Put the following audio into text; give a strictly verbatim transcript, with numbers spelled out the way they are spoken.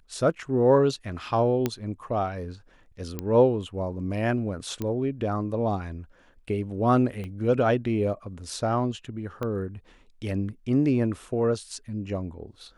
such roars and howls and cries as rose while the man went slowly down the line gave one a good idea of the sounds to be heard in Indian forests and jungles.